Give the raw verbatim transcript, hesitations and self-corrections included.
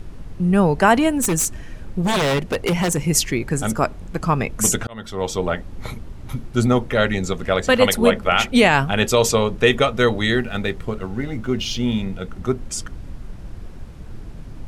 No, Guardians is weird, but it has a history because it's got the comics. But the comics are also like... There's no Guardians of the Galaxy but comic like that. Yeah. And it's also, they've got their weird and they put a really good sheen, a good